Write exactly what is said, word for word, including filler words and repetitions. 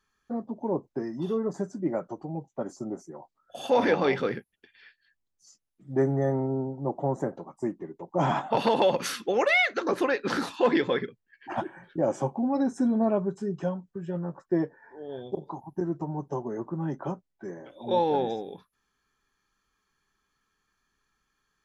なところっていろいろ設備が整ってたりするんですよ。はいはいはい。電源のコンセントがついてるとか。あれなんかそれ、はいはい。いや、そこまでするなら別にキャンプじゃなくて、どっかホテルと思った方が良くないかって思ったりする。